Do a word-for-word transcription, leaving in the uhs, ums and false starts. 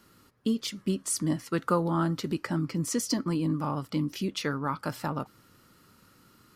Each beatsmith would go on to become consistently involved in future Rock-a-Fella.